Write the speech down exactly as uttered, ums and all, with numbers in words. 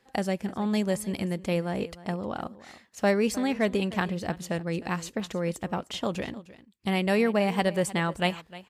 as I can only listen in the daylight, lol. So I recently heard the Encounters episode where you asked for stories about children. And I know you're way ahead of this now, but I